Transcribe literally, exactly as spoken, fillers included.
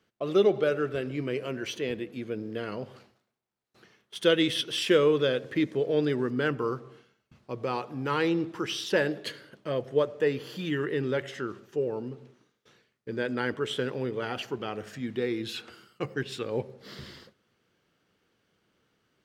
a little better than you may understand it even now. Studies show that people only remember about nine percent of what they hear in lecture form, and that nine percent only lasts for about a few days or so.